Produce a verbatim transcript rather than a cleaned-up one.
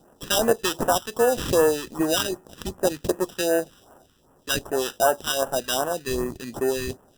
Helmets is tactical, so you want to keep them typical, like the Alpine Hibana. They enjoy